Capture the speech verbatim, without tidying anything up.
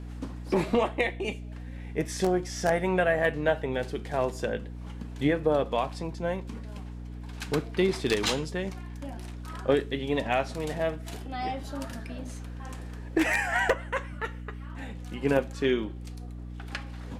Why are you? It's so exciting that I had nothing. That's what Cal said. Do you have uh, boxing tonight? No. What day is today? Wednesday? Yeah. Oh, are you gonna ask me to have? Can I have some cookies? You can have two.